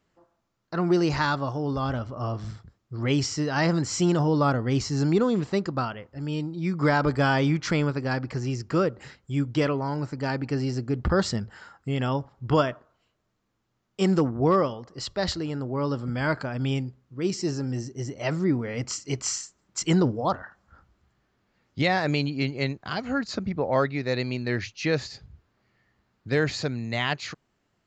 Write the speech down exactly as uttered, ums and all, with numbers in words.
I don't really have a whole lot of of races. I haven't seen a whole lot of racism. You don't even think about it. I mean, you grab a guy, you train with a guy because he's good. You get along with a guy because he's a good person, you know, but in the world, especially in the world of America, I mean, racism is, is everywhere. It's, it's, it's in the water. Yeah. I mean, and, and I've heard some people argue that, I mean, there's just, there's some natural